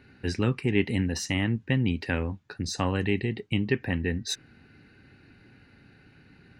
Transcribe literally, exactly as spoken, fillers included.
It is located in the San Benito Consolidated Independent School District.